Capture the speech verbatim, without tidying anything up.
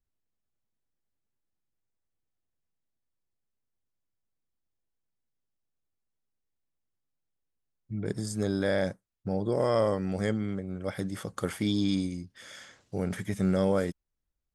بإذن الله. موضوع مهم إن الواحد يفكر فيه، وإن فكرة إن هو